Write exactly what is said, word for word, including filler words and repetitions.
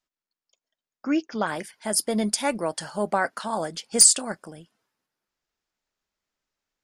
Greek life has been integral to Hobart College historically.